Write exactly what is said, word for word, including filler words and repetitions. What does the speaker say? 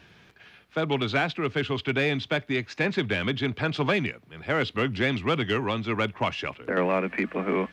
Federal disaster officials today inspect the extensive damage in Pennsylvania. In Harrisburg, James Ridiger runs a Red Cross shelter. There are a lot of people who